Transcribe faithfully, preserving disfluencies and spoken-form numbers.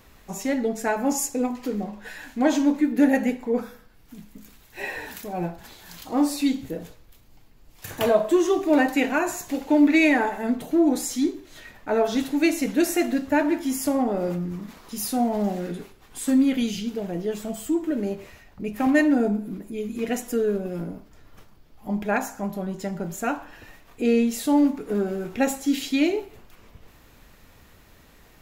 Donc ça avance lentement. Moi je m'occupe de la déco. Voilà. Ensuite, alors toujours pour la terrasse, pour combler un, un trou aussi, alors j'ai trouvé ces deux sets de tables qui sont, euh, qui sont euh, semi-rigides, on va dire, ils sont souples, mais, mais quand même euh, ils, ils restent euh, en place quand on les tient comme ça. Et ils sont euh, plastifiés.